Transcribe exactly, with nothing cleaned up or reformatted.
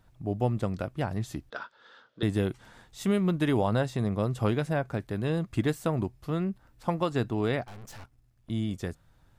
모범 정답이 아닐 수 있다. 근데 이제 시민분들이 원하시는 건 저희가 생각할 때는 비례성 높은 선거제도의 안착이 이제